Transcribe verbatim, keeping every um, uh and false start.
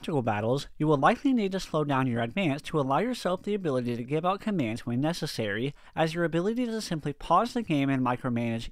tactical battles, you will likely need to slow down your advance to allow yourself the ability to give out commands when necessary, as your ability to simply pause the game and micromanage